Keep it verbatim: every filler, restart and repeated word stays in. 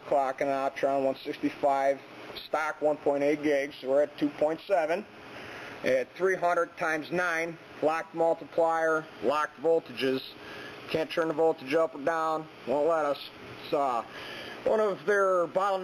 clocking Optron one sixty-five, stock one point eight gigs, so we're at two point seven. At three hundred times nine, locked multiplier, locked voltages. Can't turn the voltage up or down, won't let us. It's uh, one of their bottlenecks.